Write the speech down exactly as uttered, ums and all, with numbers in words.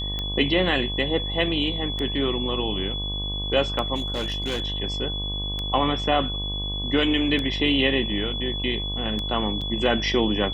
Ve genellikle hep hem iyi hem kötü yorumları oluyor. Biraz kafamı karıştırıyor açıkçası. Ama mesela gönlümde bir şey yer ediyor. Diyor ki tamam güzel bir şey olacak